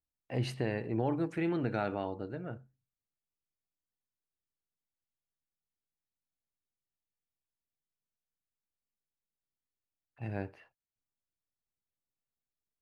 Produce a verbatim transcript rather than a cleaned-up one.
E işte Morgan Freeman'dı galiba o da değil mi? Evet.